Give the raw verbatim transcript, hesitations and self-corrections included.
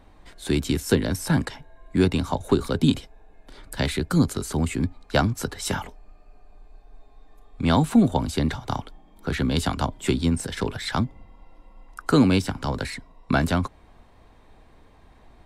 随即四人散开，约定好会合地点，开始各自搜寻杨子的下落。苗凤凰先找到了，可是没想到却因此受了伤。更没想到的是，满江